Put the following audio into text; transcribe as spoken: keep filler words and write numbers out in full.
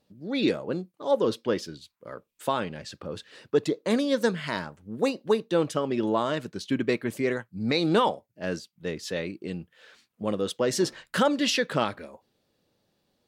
Rio, and all those places are fine, I suppose. But do any of them have Wait, Wait, Don't Tell Me live at the Studebaker Theater? Mais non, as they say in one of those places. Come to Chicago.